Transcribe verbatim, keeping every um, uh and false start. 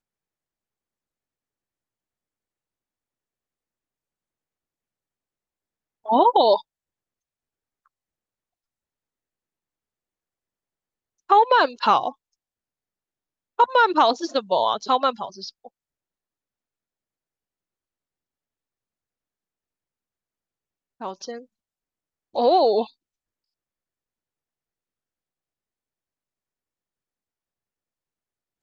哦，超慢跑，超慢跑是什么啊？超慢跑是什么？跑间哦，